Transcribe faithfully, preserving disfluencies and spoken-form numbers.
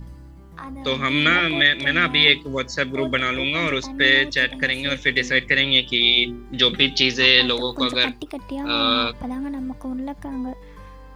तो हम ना मैं मैं ना अभी एक व्हाट्सएप ग्रुप बना लूंगा और उस पे चैट करेंगे और फिर डिसाइड करेंगे कि जो भी चीजें लोगों को अगर